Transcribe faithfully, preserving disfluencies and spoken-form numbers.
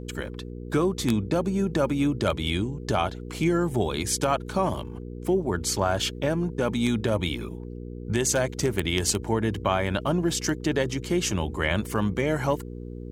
script, go to www.purevoice.com forward slash MWW. This activity is supported by an unrestricted educational grant from Bear Health